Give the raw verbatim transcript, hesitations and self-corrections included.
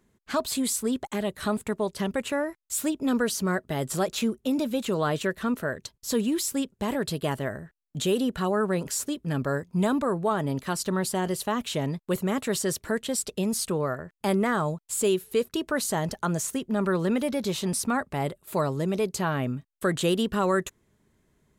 helps you sleep at a comfortable temperature. Sleep Number Smart Beds let you individualize your comfort so you sleep better together. J D Power ranks Sleep Number number one in customer satisfaction with mattresses purchased in-store. And now, save fifty percent on the Sleep Number Limited Edition Smart Bed for a limited time. For J D Power...